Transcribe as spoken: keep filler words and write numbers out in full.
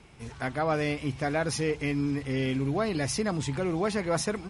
Acaba de instalarse en eh, el Uruguay, en la escena musical uruguaya, que va a ser